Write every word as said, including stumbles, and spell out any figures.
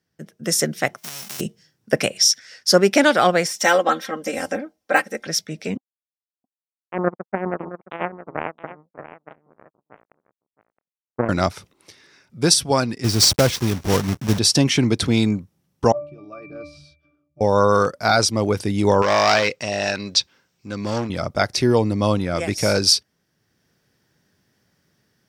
disinfect the, the case. So we cannot always tell one from the other, practically speaking. Fair enough. This one is especially important. The distinction between bronchiolitis or asthma with a U R I and pneumonia, bacterial pneumonia, yes. because